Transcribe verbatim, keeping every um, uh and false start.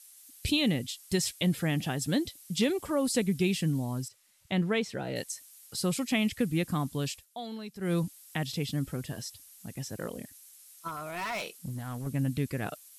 peonage disenfranchisement, Jim Crow segregation laws, and race riots. Social change could be accomplished only through agitation and protest, like I said earlier. All right. Now we're going to duke it out.